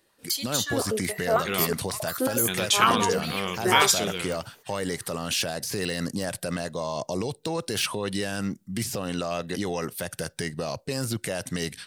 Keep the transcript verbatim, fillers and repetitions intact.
nagyon pozitív példaként hozták fel őket, hogy olyan házasság, aki a hajléktalanság szélén nyerte meg a, a lottót, és hogy ilyen viszonylag jól fektették be a pénzüket, még